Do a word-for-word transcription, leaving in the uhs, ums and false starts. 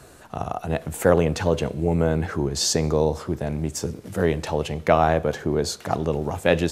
uh, a fairly intelligent woman who is single, who then meets a very intelligent guy, but who has got a little rough edges.